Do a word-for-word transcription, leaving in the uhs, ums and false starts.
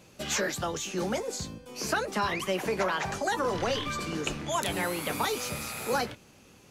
Creatures, those humans. Sometimes they figure out clever ways to use ordinary devices, like